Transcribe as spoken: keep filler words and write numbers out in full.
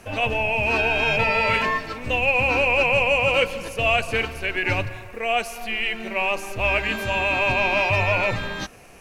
Вновь за сердце берет, прости, красавица.